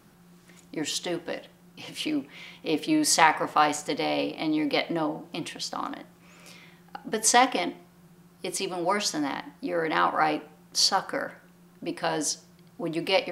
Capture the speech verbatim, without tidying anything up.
You're stupid if you, if you sacrifice today and you get no interest on it. But second, it's even worse than that. You're an outright sucker, because when you get your